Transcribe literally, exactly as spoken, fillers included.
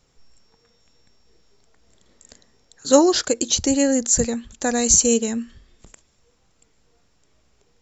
золушка и четыре рыцаря вторая серия